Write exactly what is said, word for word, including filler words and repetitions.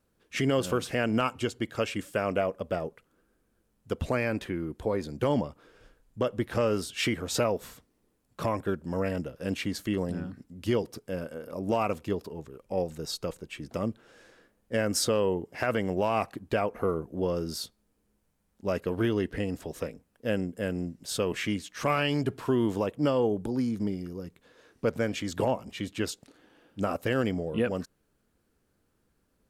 She knows yeah. firsthand, not just because she found out about the plan to poison Doma, but because she herself conquered Miranda, and she's feeling yeah. guilt, uh, a lot of guilt over all this stuff that she's done. And so having Locke doubt her was like a really painful thing. And and so she's trying to prove, like, no, believe me, like, but then she's gone. She's just not there anymore. Yep. Once